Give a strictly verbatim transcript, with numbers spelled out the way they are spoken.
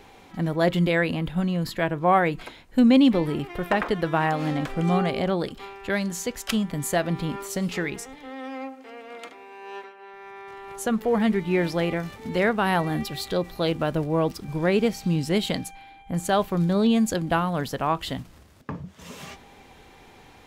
and the legendary Antonio Stradivari, who many believe perfected the violin in Cremona, Italy, during the sixteenth and seventeenth centuries. Some four hundred years later, their violins are still played by the world's greatest musicians and sell for millions of dollars at auction.